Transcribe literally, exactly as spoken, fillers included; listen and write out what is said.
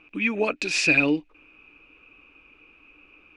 Do you want to sell?